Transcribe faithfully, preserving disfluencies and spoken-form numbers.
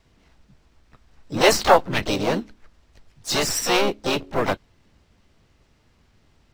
list of material जिससे एक product